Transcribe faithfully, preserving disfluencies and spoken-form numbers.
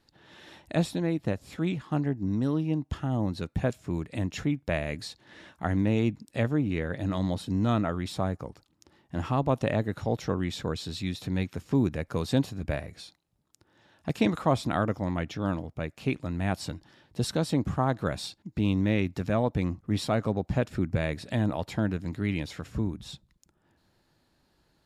Estimate that three hundred million pounds of pet food and treat bags are made every year, and almost none are recycled. And how about the agricultural resources used to make the food that goes into the bags? I came across an article in my journal by Caitlin Matson discussing progress being made developing recyclable pet food bags and alternative ingredients for foods.